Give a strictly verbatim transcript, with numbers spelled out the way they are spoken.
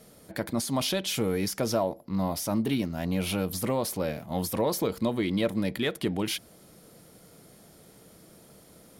как на сумасшедшую и сказал: «Но, Сандрин, они же взрослые. У взрослых новые нервные клетки больше...»